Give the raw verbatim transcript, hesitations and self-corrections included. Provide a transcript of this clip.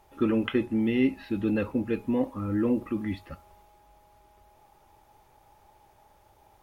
que l'oncle Edmé se donna complètement à l'oncle Augustin.